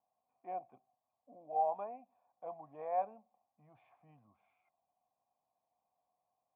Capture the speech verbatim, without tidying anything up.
entre o homem, a mulher e os filhos.